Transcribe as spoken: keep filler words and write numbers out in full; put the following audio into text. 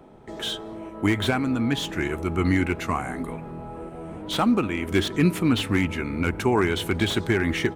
We examine the mystery of the Bermuda Triangle. Some believe this infamous region, notorious for disappearing ships